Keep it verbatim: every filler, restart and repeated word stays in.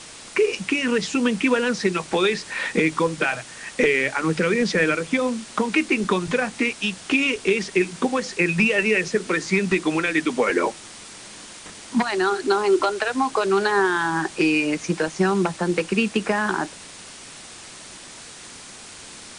¿Qué, qué resumen, qué balance nos podés eh, contar eh, a nuestra audiencia de la región? ¿Con qué te encontraste y qué es el, cómo es el día a día de ser presidente comunal de tu pueblo? Bueno, nos encontramos con una eh, situación bastante crítica.